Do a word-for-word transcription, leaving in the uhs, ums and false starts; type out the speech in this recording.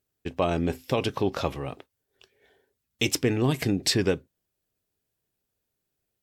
by a methodical cover-up. It's been likened to the